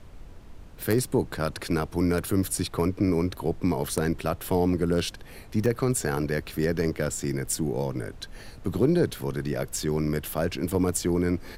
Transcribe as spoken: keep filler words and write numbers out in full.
Facebook hat knapp hundertfünfzig Konten und Gruppen auf seinen Plattformen gelöscht, die der Konzern der Querdenker-Szene zuordnet. Begründet wurde die Aktion mit Falschinformationen,